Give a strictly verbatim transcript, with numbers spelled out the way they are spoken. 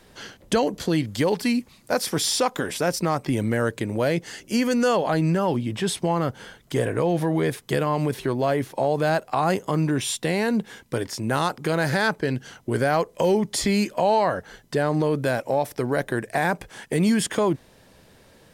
Don't plead guilty. That's for suckers. That's not the American way. Even though I know you just want to get it over with, get on with your life, all that, I understand, but it's not going to happen without O T R. Download that Off the Record app and use code